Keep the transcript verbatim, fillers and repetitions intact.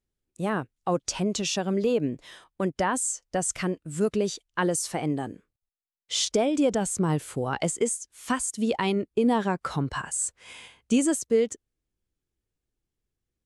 ja, authentischerem Leben. Und das, das kann wirklich alles verändern. Stell dir das mal vor, es ist fast wie ein innerer Kompass. Dieses Bild